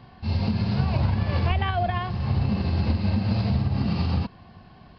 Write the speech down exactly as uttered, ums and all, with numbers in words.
Vai Laura!